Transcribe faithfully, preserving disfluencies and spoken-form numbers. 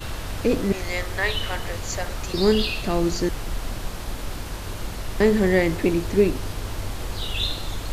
eight million nine hundred seventy-one thousand nine hundred twenty-three,